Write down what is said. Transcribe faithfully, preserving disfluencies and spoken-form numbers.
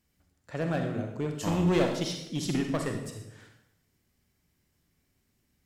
가장 많이 올랐고요. 중부 역시 이십일 퍼센트.